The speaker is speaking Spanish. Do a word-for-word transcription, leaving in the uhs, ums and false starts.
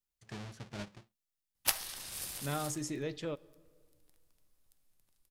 este, no sé para ti. No, sí, sí, de hecho,